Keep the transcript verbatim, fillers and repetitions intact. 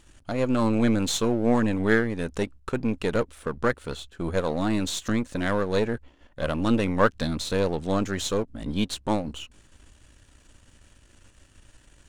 I have known women so worn and weary that they couldn't get up for breakfast, who had a lion's strength an hour later at a Monday markdown sale of laundry soap and Yeats bones.